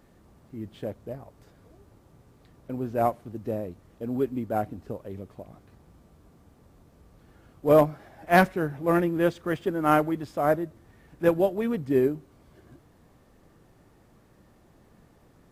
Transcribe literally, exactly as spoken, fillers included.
he had checked out and was out for the day and wouldn't be back until eight o'clock. Well, after learning this, Christian and I, we decided that what we would do